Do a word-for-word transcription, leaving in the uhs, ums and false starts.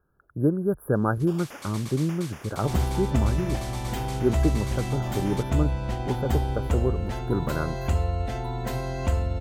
ییٚمہِ یَتھ سہ ماہی منٛز آمدنی منٛز گراوٹ سۭتۍ مایوس ییٚمہِ سۭتۍ مستقبل قریبس منٛز وسعتُک تصور مشکل بنان چھُ